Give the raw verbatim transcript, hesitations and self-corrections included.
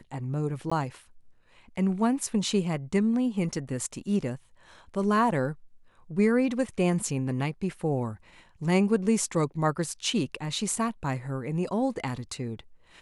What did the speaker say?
and mode of life. And once when she had dimly hinted this to Edith, the latter, wearied with dancing the night before, languidly stroked Margaret's cheek as she sat by her in the old attitude,